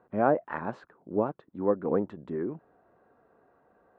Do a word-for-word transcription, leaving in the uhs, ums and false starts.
May I ask what you are going to do?